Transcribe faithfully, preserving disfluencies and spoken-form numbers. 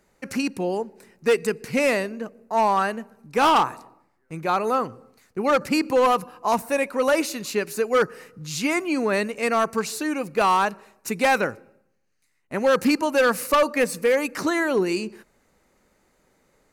people that depend on God and God alone. That we're a people of authentic relationships, that we're genuine in our pursuit of God together. And we're a people that are focused very clearly